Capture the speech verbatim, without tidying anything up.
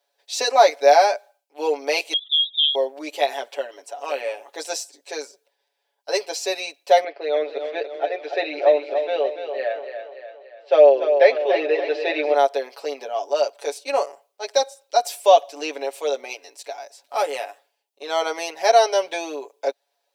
Shit like that will make it where we can't have tournaments out there. Oh, yeah. Because this, because I think the city technically owns the field. I think the city owns the field. Yeah. So, so thankfully, the, the city went out there and cleaned it all up. Because, you know, like, that's that's fucked leaving it for the maintenance guys. Oh, yeah. You know what I mean? Head on them do a